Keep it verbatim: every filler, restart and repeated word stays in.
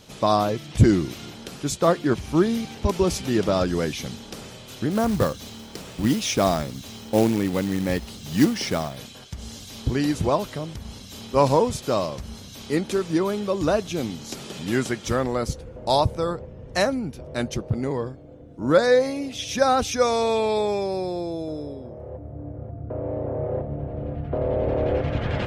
five two to start your free publicity evaluation. Remember, we shine only when we make you shine. Please welcome the host of Interviewing the Legends, music journalist, author, and entrepreneur, Ray Shasho.